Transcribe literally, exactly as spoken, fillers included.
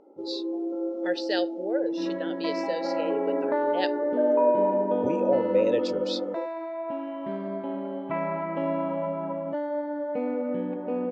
Our self-worth should not be associated with our net worth. We are managers.